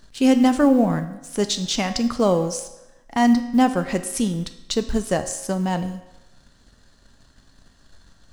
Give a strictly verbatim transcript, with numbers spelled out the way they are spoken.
She had never worn such enchanting clothes, and never had seemed to possess so many.